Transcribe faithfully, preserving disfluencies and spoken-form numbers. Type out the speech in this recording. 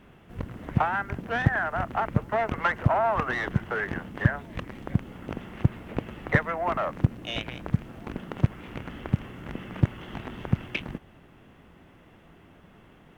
I understand. I, I, the president makes all of these decisions, Jim. Every one of them. Mm-hmm.